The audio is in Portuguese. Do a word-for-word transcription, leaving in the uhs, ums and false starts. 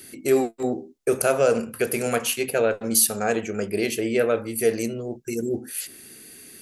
Eu, eu tava, porque eu tenho uma tia que ela é missionária de uma igreja e ela vive ali no Peru.